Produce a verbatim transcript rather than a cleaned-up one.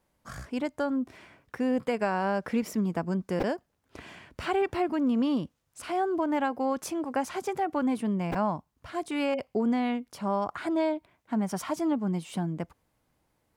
이랬던 그때가 그립습니다. 문득. 팔일팔구 님이 사연 보내라고 친구가 사진을 보내줬네요. 파주에 오늘 저 하늘 하면서 사진을 보내주셨는데